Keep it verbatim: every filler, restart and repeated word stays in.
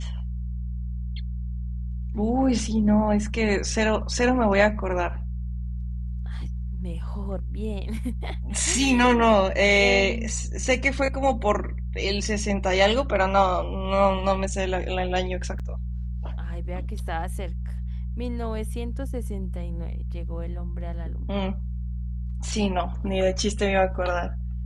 Uy, sí, no, es que cero, cero me voy a acordar. Mejor, bien. Sí, no, no, eh, Em, s- sé que fue como por el sesenta y algo, pero no, no, no me sé la- la- el año exacto. Ay, vea que estaba cerca. mil novecientos sesenta y nueve llegó el hombre a la luna. Mm, sí, no, ni de chiste me iba a acordar.